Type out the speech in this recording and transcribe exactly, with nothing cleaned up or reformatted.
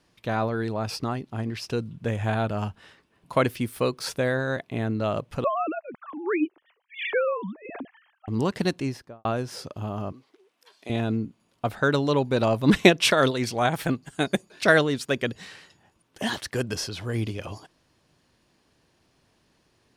gallery last night. I understood they had uh, quite a few folks there and uh, put on a great show, man. I'm looking at these guys, uh, and I've heard a little bit of them. And Charlie's laughing. Charlie's thinking, that's good, this is radio.